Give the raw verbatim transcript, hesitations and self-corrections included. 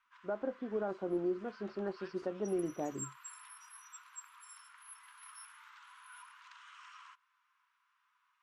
Va prefigurar el feminisme sense necessitat de militar-hi.